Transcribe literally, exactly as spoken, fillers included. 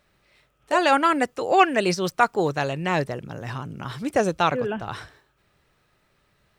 Tälle on annettu onnellisuustakuu tälle näytelmälle, Hanna. Mitä se tarkoittaa? Kyllä.